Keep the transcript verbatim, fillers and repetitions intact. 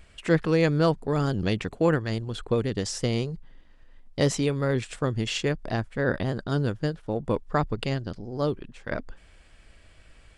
Strictly a milk run, Major Quartermain was quoted as saying, as he emerged from his ship after an uneventful but propaganda-loaded trip.